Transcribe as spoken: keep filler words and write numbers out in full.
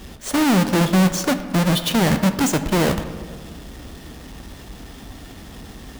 Silently he had slipped from his chair and disappeared.